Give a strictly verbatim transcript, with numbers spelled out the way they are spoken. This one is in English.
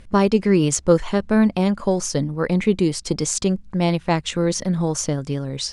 By degrees, both Hepburn and Colson were introduced to distinct manufacturers and wholesale dealers.